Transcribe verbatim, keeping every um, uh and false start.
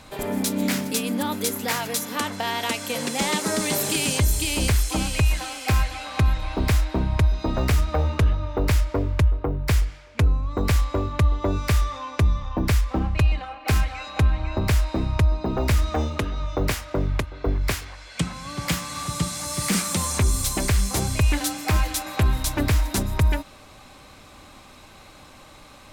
You know this love is hard, but I can never escape, escape, escape.